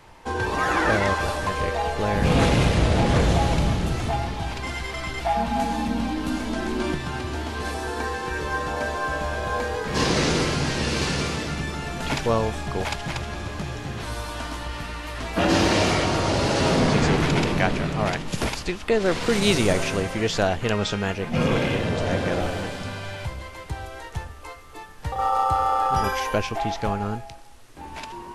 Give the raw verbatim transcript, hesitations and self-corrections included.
Magic Flare. twelve, cool. six eighteen, gotcha, alright. So these guys are pretty easy actually if you just uh, hit them with some magic. Specialties going on.